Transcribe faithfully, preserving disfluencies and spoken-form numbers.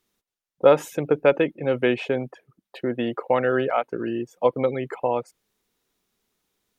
Thus, sympathetic innervation to the coronary arteries ultimately caused